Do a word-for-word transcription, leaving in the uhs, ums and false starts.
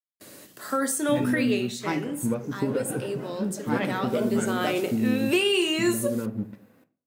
personal creations, I was able to pick out and design these